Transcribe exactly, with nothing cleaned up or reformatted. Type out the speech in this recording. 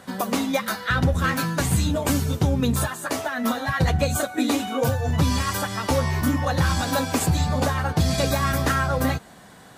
Pamilya ang amo kahit na sino, tutuming sasaktan, malalagay sa peligro. Uuwi nga sa kahon, ni wala man lang testigo. Darating kaya ang araw na